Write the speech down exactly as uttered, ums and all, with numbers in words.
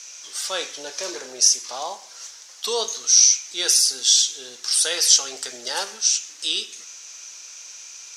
feito na Câmara Municipal, todos esses processos são encaminhados e